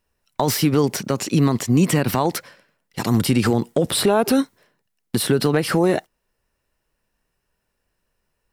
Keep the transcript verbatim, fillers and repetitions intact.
Als je wilt dat iemand niet hervalt, ja, dan moet je die gewoon opsluiten, de sleutel weggooien